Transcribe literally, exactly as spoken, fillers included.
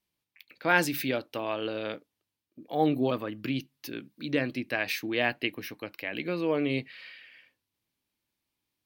kvázi fiatal, angol vagy brit identitású játékosokat kell igazolni.